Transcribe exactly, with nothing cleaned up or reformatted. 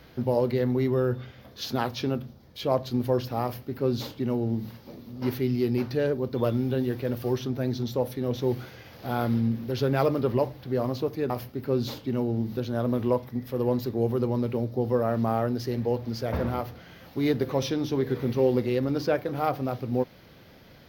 ball game. We were snatching at shots in the first half because, you know, you feel you need to with the wind and you're kind of forcing things and stuff, you know. So um, there's an element of luck, to be honest with you, because, you know, there's an element of luck for the ones that go over, the one that don't go over. Armagh in the same boat in the second half. We had the cushion so we could control the game in the second half, and that put more.